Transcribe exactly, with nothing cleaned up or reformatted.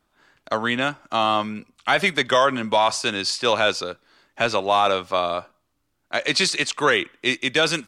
arena. Um, I think the Garden in Boston is still has a has a lot of. Uh, it's just it's great. It, it doesn't